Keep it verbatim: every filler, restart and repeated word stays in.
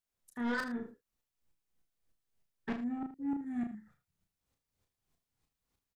À, à,